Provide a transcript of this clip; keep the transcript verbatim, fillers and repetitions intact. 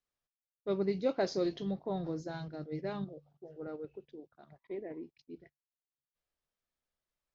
Ffe bulijjo kasooli tumukongozza ngalo era ng'okukungula bwe kutuuka nga tweraliikirira.